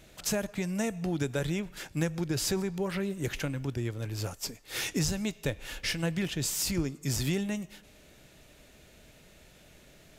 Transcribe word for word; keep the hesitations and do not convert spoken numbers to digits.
В церкві не буде дарів, не буде сили Божої, якщо не буде євангелізації. І замітьте, що найбільше зцілень і звільнень